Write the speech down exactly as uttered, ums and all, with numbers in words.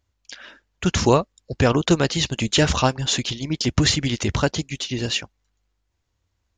Toutefois, on perd l'automatisme du diaphragme ce qui limite les possibilités pratiques d'utilisation.